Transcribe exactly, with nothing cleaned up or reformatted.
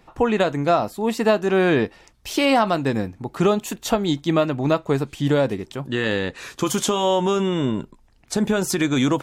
나폴리라든가 소시다드를 피해야만 되는 뭐 그런 추첨이 있기만을 모나코에서 빌어야 되겠죠. 예, 저 추첨은 챔피언스리그 유로파